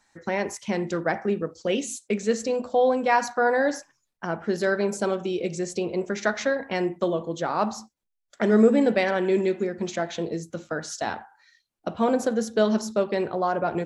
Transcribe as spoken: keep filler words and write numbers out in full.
plants can directly replace existing coal and gas burners, uh, preserving some of the existing infrastructure and the local jobs. And removing the ban on new nuclear construction is the first step. Opponents of this bill have spoken a lot about nuclear